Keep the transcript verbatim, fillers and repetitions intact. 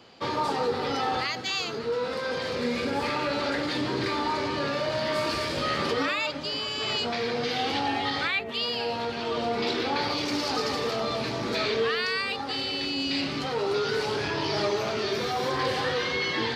Ate! Marky! Marky! Marky!